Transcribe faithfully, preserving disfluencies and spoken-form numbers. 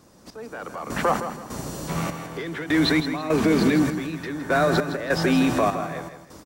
Say that about a truck. Introducing Mazda's new B two thousand S E five.